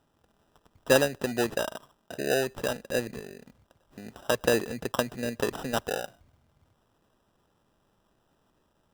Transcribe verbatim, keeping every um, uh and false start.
Jalan Semboja, Ocean Avenue, Hotel Intercontinental Singapore.